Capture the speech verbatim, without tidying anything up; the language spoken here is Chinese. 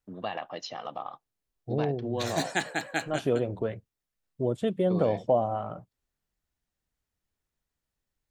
五百来块钱了吧，五百哦，多了。那是有点贵。我这边的对，话，